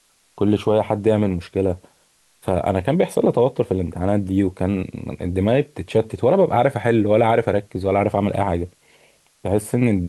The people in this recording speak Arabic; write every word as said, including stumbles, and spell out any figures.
كل شويه حد يعمل مشكله. فانا كان بيحصل لي توتر في الامتحانات دي، وكان دماغي بتتشتت، ولا ببقى عارف احل، ولا عارف اركز، ولا عارف اعمل اي حاجه. بحس ان